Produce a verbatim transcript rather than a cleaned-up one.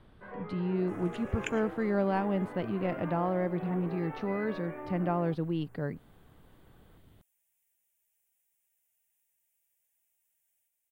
Do you, would you prefer for your allowance that you get a dollar every time you do your chores, or ten dollars a week, or